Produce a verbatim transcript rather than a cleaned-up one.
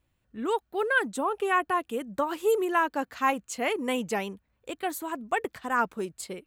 लोक कोना जौ के आटाकेँ दही मिला कऽ खाइत छै नहि जानि। एकर स्वाद बड्ड खराब होइत छै।